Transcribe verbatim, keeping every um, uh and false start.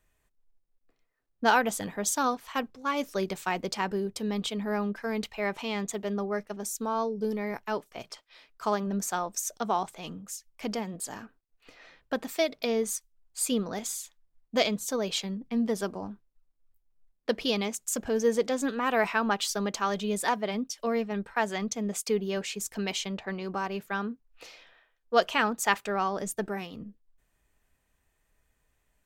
The artisan herself had blithely defied the taboo to mention her own current pair of hands had been the work of a small lunar outfit, calling themselves, of all things, Cadenza. But the fit is seamless, the installation invisible. The pianist supposes it doesn't matter how much somatology is evident or even present in the studio she's commissioned her new body from. What counts, after all, is the brain.